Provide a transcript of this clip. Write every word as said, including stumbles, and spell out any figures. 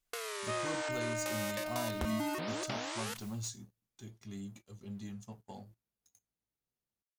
The club plays in the I-League, the top-flight domestic league of Indian football.